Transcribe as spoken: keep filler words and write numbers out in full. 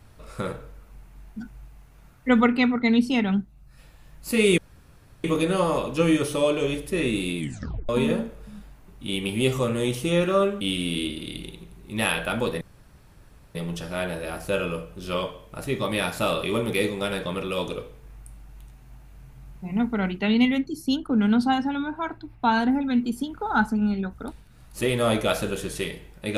¿Pero por qué? Porque no hicieron. Sí, porque no, yo vivo solo, ¿viste? Y novia, y mis viejos no hicieron y, y nada, tampoco tenía muchas ganas de hacerlo yo. Así que comía asado. Igual me quedé con ganas de comer locro. Bueno, pero ahorita viene el veinticinco, uno no sabe si a lo mejor tus padres el veinticinco hacen el locro. Sí, no, hay que hacerlo, sí, sí. Hay que